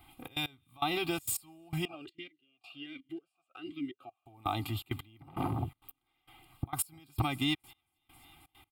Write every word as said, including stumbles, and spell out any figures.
äh, weil das so hin und her geht hier, wo ist das andere Mikrofon eigentlich geblieben? Magst du mir das mal geben?